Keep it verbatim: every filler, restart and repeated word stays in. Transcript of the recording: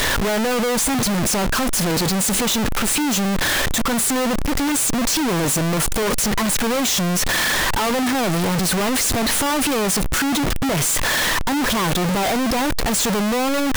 where noble sentiments are cultivated in sufficient profusion to conceal the pitiless materialism of thoughts and aspirations, Alvin Hervey and his wife spent five years of prudent bliss, unclouded by any doubt as to the moral